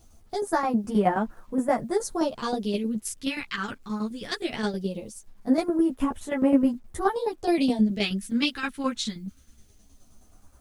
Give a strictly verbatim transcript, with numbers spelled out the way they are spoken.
His idea was that this white alligator would scare out all the other alligators, and then we'd capture maybe twenty or thirty on the banks and make our fortune.